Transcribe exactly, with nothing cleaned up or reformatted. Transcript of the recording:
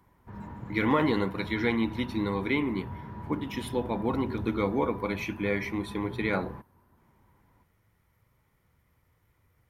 Германия на протяжении длительного времени входит в число поборников Договора по расщепляющемуся материалу.